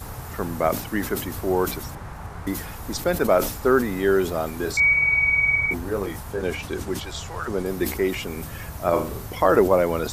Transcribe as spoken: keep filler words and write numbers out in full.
from about three fifty-four to he, he spent about thirty years on this. He really finished it, which is sort of an indication of part of what I want to